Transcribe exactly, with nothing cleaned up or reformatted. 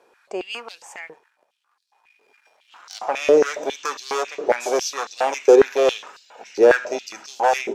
TV Valsad. આપણે એક રીતે જોઈએ તો કોંગ્રેસી અગ્રણી તરીકે જ્યારથી જીતુભાઈ